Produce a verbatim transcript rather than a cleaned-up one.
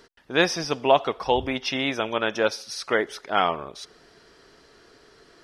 This is a block of Colby cheese. I'm going to just scrape, I don't know,